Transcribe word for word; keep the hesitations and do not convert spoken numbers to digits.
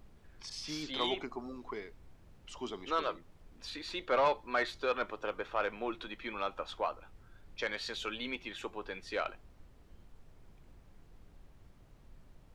Sì, sì, trovo che comunque... Scusami, no, scusami. No, sì, sì, però Miles Turner potrebbe fare molto di più in un'altra squadra. Cioè, nel senso, limiti il suo potenziale.